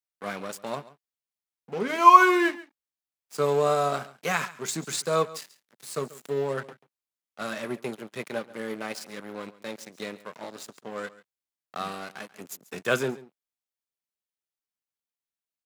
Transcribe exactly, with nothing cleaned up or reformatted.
Ryan Westfall. So, uh, yeah, we're super stoked. Episode four. Uh, everything's been picking up very nicely, everyone. Thanks again for all the support. Uh, I, it's, it doesn't